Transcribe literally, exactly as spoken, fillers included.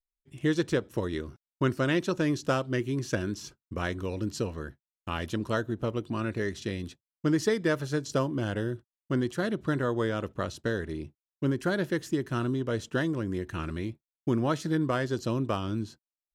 Here's a tip for you. When financial things stop making sense, buy gold and silver. Hi, Jim Clark, Republic Monetary Exchange. When they say deficits don't matter, when they try to print our way out of prosperity, when they try to fix the economy by strangling the economy, when Washington buys its own bonds,